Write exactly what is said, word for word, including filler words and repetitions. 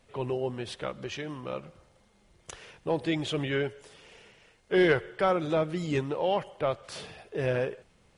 ekonomiska bekymmer. Någonting som ju ökar lavinartat eh,